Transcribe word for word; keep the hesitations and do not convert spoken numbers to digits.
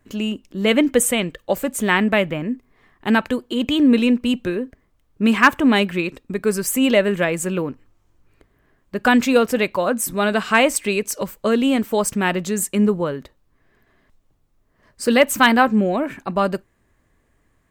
eleven percent of its land by then, and up to eighteen million people may have to migrate because of sea level rise alone. The country also records one of the highest rates of early and forced marriages in the world. So let's find out more about the